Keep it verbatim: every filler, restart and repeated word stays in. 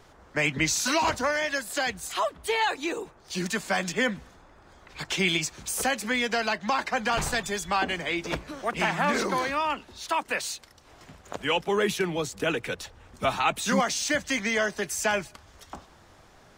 Made me slaughter innocents! How dare you! You defend him? Achilles sent me in there like Markandal sent his man in Hades. What the hell's going on? Stop this! The operation was delicate. Perhaps you... You are shifting the earth itself.